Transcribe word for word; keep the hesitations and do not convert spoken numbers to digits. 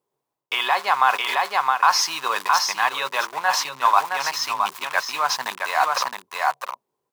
El Aya Market ha sido el escenario de algunas innovaciones significativas en el teatro.